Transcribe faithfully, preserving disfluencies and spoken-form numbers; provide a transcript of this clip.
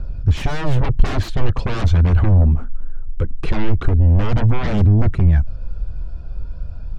The shoes were placed in a closet at home, but Karen could not avoid looking at them.